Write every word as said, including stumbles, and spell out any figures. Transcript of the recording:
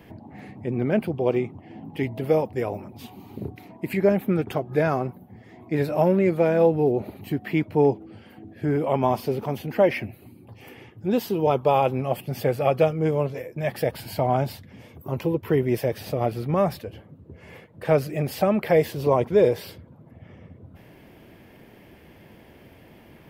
in the mental body to develop the elements. If you're going from the top down, it is only available to people who are masters of concentration. And this is why Barden often says, I don't move on to the next exercise until the previous exercise is mastered. Because in some cases like this,